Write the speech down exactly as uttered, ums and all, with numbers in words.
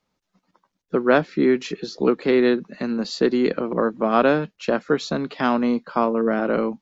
The refuge is located in the city of Arvada, Jefferson County, Colorado.